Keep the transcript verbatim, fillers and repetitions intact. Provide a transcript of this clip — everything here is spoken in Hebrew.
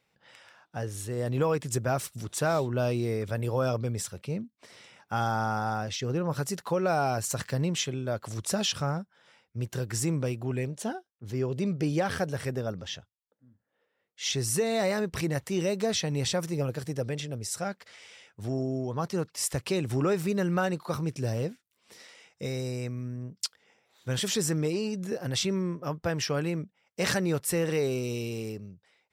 אז אני לא ראיתי את זה באף קבוצה, אולי, ואני רואה הרבה משחקים. שיורדים במחצית, כל השחקנים של הקבוצה שלך, מתרכזים בעיגול אמצע, ויורדים ביחד לחדר הלבשה. שזה היה מבחינתי רגע, שאני ישבתי, גם לקחתי את הבן של המשחק, והוא, אמרתי לו, תסתכל, והוא לא הבין על מה אני כל כך מתלהב, ואני חושב שזה מעיד, אנשים הרבה פעמים שואלים, איך אני יוצר